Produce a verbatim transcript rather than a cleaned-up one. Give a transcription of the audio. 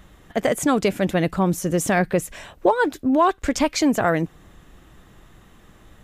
It's no different when it comes to the circus. What what protections are in